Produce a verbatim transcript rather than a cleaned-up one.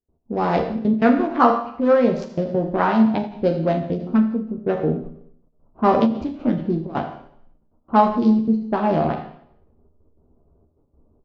Why, remember how curiously O'Brien acted when they hunted the road, how indifferent he was, how he used dialect.